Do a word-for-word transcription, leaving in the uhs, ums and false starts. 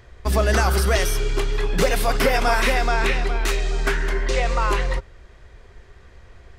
I'm falling off his rest. Where the fuck am I? Am I? Am I?